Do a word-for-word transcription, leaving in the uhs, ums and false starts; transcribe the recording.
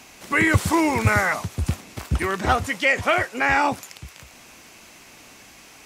Be a fool now! You're about to get hurt now!